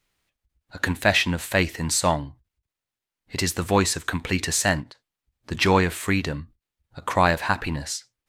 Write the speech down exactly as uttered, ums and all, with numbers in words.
A confession of faith in song. It is the voice of complete assent, the joy of freedom, a cry of happiness,